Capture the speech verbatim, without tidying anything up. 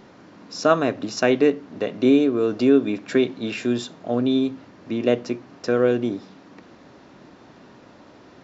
some have decided that they will deal with trade issues only bilaterally